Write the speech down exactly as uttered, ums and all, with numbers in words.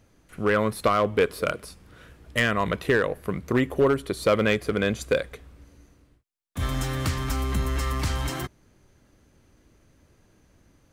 rail and style bit sets, and on material from three quarters to seven eighths of an inch thick.